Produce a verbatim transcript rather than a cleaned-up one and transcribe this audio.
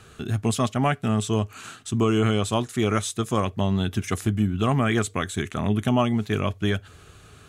Här på den svenska marknaden så, så börjar det höjas allt fler röster för att man typ ska förbjuda de här elsparkcyklarna. Och då kan man argumentera att det